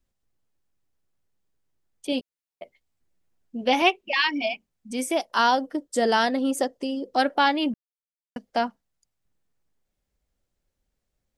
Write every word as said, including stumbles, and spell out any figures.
ठीक। वह क्या है जिसे आग जला नहीं सकती और पानी नहीं सकता?